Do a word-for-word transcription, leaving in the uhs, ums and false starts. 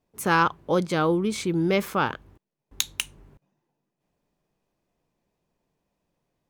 ta ọjà oríṣi mẹ́fà.